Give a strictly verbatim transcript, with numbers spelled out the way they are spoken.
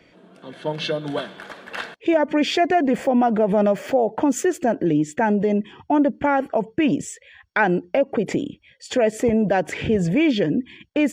and function well. He appreciated the former governor for consistently standing on the path of peace and equity, stressing that his vision is